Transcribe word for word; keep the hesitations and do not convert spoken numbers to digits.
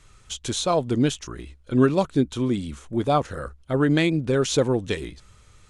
to solve the mystery and reluctant to leave without her, I remained there several days.